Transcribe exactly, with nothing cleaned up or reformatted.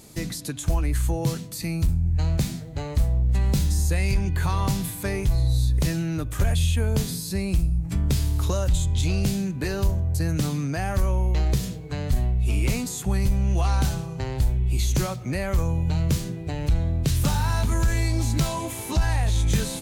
six to twenty fourteen. Same calm face in the pressure scene. Clutch gene built in the marrow. He ain't swing wild, he struck narrow.